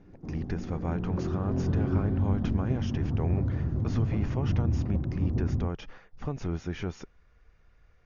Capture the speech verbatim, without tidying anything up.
Mitglied des Verwaltungsrats der Reinhold-Maier-Stiftung sowie Vorstandsmitglied des Deutsch-Französisches